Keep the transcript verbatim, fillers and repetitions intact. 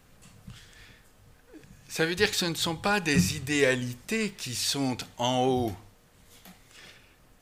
Ça veut dire que ce ne sont pas des idéalités qui sont en haut.